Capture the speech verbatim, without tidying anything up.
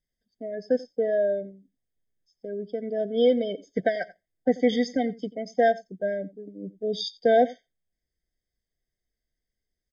Enfin, ça, c'était euh, c'était le week-end dernier, mais c'était pas. Enfin, c'est juste un petit concert, c'était pas un peu mon gros stuff.